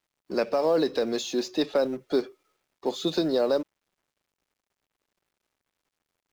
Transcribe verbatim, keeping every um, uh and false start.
La parole est à Monsieur Stéphane Peu, pour soutenir l'amendement.